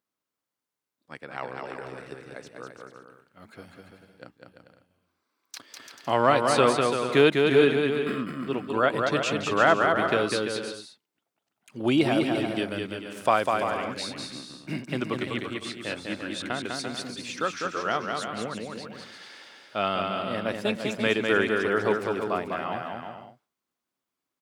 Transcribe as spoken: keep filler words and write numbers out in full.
Like an hour later, they hit the iceberg. Okay. Yeah, yeah, yeah. All right, All right. So, so good, good, good, good little gra- attention grabber because, because we have been given five findings in the book of Hebrews, and Hebrews kind of seems to be structured around this morning. Um, and I think he's made it very clear, hopefully by now,